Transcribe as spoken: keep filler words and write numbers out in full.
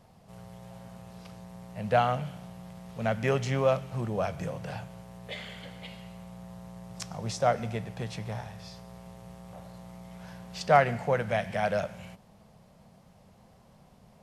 And Don, when I build you up, who do I build up? Are we starting to get the picture, guys? Starting quarterback got up.